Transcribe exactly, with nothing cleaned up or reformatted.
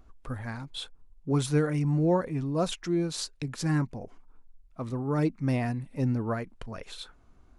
perhaps, was there a more illustrious example of the right man in the right place?